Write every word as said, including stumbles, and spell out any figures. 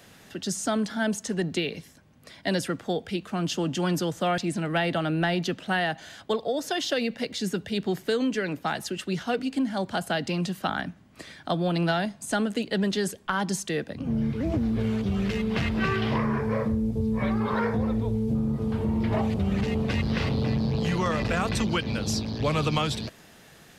which is sometimes to the death. In his report, Pete Cronshaw joins authorities in a raid on a major player. We'll also show you pictures of people filmed during fights, which we hope you can help us identify. A warning though, some of the images are disturbing. You are about to witness one of the most